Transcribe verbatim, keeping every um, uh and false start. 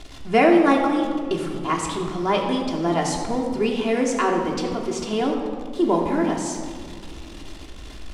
Very likely, if we ask him politely to let us pull three hairs out of the tip of his tail, he won't hurt us.